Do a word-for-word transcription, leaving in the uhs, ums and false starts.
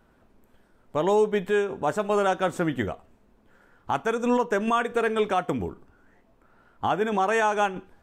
പ്രലോഭിപ്പിച്ച് വശം മുതലാക്കാൻ ശ്രമിക്കുക, അത്തരത്തിലുള്ള തെമ്മാടിത്തരങ്ങൾ കാട്ടുമ്പോൾ അതിന് മറയാകാൻ